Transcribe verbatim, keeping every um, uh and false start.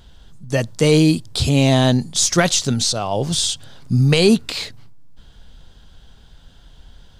that they can stretch themselves, make